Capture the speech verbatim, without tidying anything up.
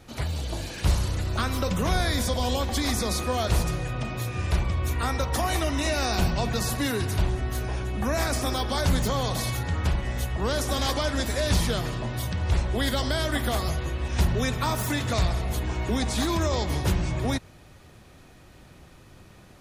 and the grace of our Lord Jesus Christ and the koinonia of the Spirit rest and abide with us, rest and abide with Asia, with America, with Africa, with Europe, with